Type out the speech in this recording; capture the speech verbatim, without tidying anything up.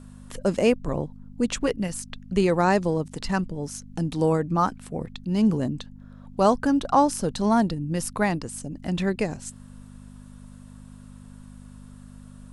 of April, which witnessed the arrival of the Temples and Lord Montfort in England, welcomed also to London Miss Grandison and her guests.